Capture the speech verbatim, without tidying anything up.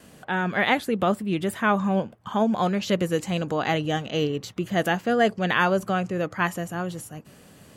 um, or actually both of you, just how home home ownership is attainable at a young age. Because I feel like when I was going through the process, I was just like,